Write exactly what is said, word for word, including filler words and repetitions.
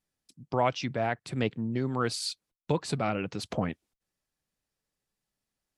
brought you back to make numerous books about it at this point?